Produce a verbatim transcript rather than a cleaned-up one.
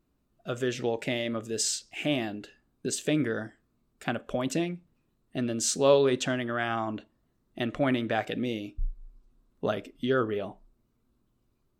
a visual came of this hand, this finger, kind of pointing, and then slowly turning around and pointing back at me, like, you're real.